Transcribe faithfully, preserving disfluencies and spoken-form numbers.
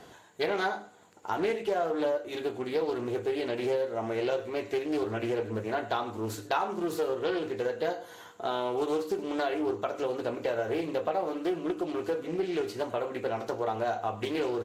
ஏன்னா அமெரிக்காவில் இருக்கக்கூடிய ஒரு மிகப்பெரிய நடிகர், நம்ம எல்லாருக்குமே தெரிஞ்ச ஒரு நடிகர் அப்படின்னு பார்த்தீங்கன்னா டாம் க்ரூஸ். டாம் க்ரூஸ் அவர்கள் கிட்டத்தட்ட ஒரு வருஷத்துக்கு முன்னாடி ஒரு படத்தில் வந்து கமிட் ஆகிறாரு. இந்த படம் வந்து முழுக்க முழுக்க விண்வெளியில் வச்சு தான் படப்பிடிப்பை நடத்த போகிறாங்க அப்படிங்கிற ஒரு